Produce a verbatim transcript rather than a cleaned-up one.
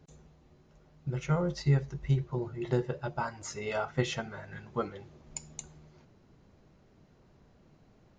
The majority of the people who live at Abanzi are fishermen and women.